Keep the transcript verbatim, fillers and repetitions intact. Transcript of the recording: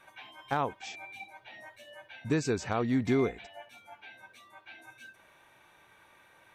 Ouch. This is how you do it.